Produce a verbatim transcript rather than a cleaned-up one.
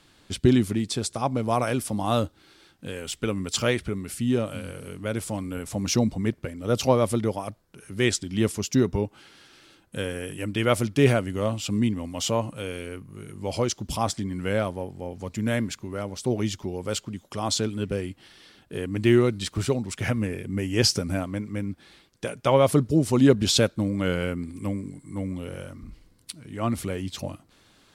spille, fordi til at starte med var der alt for meget. Øh, spiller vi med tre, spiller vi med fire, øh, hvad er det for en øh, formation på midtbanen? Og der tror jeg i hvert fald, det er ret væsentligt lige at få styr på. Øh, jamen det er i hvert fald det her, vi gør som minimum, og så øh, hvor høj skulle preslinjen være, hvor, hvor, hvor dynamisk skulle være, hvor stor risiko, og hvad skulle de kunne klare selv nede bag. Øh, men det er jo en diskussion, du skal have med, med Jesden her, men, men der, der var i hvert fald brug for lige at blive sat nogle, øh, nogle, nogle øh, hjørneflag i, tror jeg.